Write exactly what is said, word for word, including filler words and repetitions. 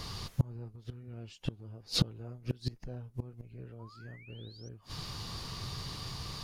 مادربزرگ هشتاد و هفت ساله‌ام روزی ده بار می‌گه راضی‌ام به رضای خدا.